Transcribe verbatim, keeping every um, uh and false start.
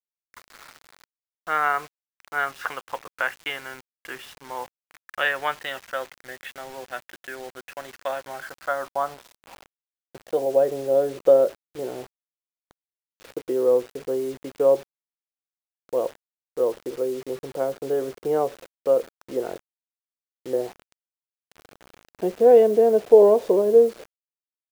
Um, I'm just gonna pop it back in and do some more. Oh yeah, one thing I failed to mention, I will have to do all the twenty-five microfarad ones. I'm still awaiting those, but, you know, it should be a relatively easy job. Well, relatively easy in comparison to everything else, but, you know, yeah. Okay, I'm down to four oscillators.